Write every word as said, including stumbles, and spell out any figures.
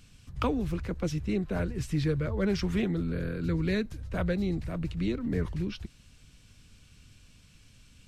قووا في الكاباسيتي نتاع الاستجابه. وانا نشوف فيهم الاولاد تعبانين تعب كبير ما يرقدوش.